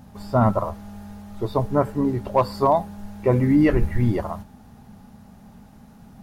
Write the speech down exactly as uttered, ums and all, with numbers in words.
Cindre, soixante-neuf mille trois cents Caluire et Cuire.